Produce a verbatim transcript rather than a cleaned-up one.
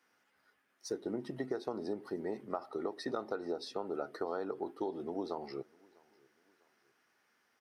Cette multiplication des imprimés marque l'occidentalisation de la querelle autour de nouveaux enjeux.